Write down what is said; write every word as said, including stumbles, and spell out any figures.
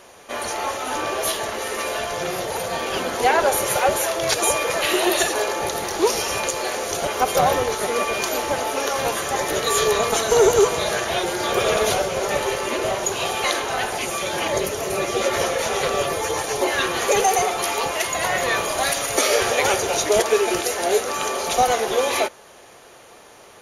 Ja, das ist alles so ein bisschen verkehrt. Hm? Habt ihr auch noch nicht gesehen? Ich glaube, wenn du den Fall, ich war damit los.